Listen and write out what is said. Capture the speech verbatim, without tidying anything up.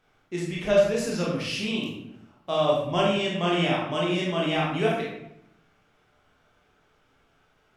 is because this is a machine of money in, money out, money in, money out. You have to